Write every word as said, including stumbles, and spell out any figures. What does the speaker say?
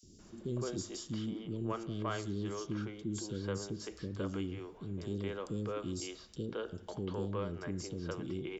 Frequency T one five zero three two seven six W and date of birth is eighth October nineteen seventy-eight.